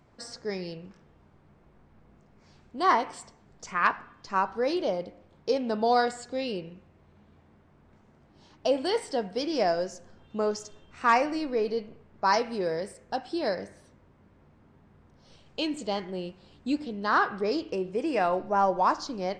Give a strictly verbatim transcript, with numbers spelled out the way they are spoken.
screen. Next, tap Top Rated in the More screen. A list of videos most highly rated by viewers appears. Incidentally, you cannot rate a video while watching it